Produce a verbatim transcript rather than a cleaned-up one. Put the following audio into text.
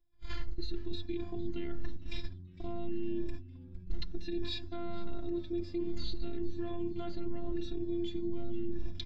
There's supposed to be a hole there. Um, that's it. Uh, I'm going to make things uh, round, nice and round, so I'm going to um,